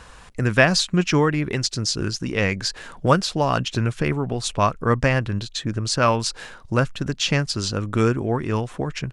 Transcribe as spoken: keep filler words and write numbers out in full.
In the vast majority of instances, the eggs, once lodged in a favorable spot, are abandoned to themselves, left to the chances of good or ill fortune.